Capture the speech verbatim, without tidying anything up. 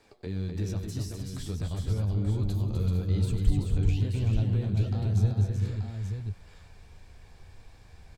Euh, des artistes, que ce soit des rappeurs ou autres, euh, et surtout euh, gérer un label de A à Z.